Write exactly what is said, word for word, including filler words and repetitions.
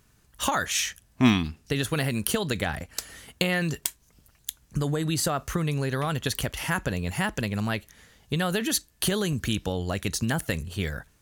harsh. Hmm. They just went ahead and killed the guy. And the way we saw pruning later on, it just kept happening and happening. And I'm like, you know, they're just killing people like it's nothing here.